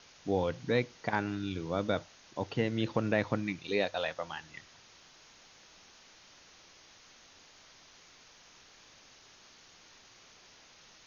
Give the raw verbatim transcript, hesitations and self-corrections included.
โหวตด้วยกันหรือว่าแบบโอเคมีคนใดคนหนึ่งเลือกอะไรประมาณเนี้ย